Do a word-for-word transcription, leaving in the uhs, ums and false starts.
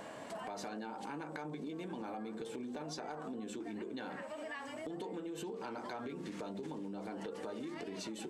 Pasalnya, anak kambing ini mengalami kesulitan saat menyusu induknya. Untuk menyusu, anak kambing dibantu menggunakan dot bayi berisi susu